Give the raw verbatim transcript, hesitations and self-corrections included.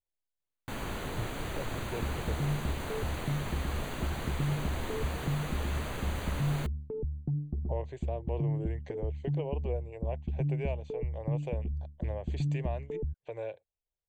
هو في ساعات برضه مديرين كده، والفكرة برضه يعني أنا معاك في الحتة دي، علشان أنا مثلا أنا ما فيش تيم عندي، فأنا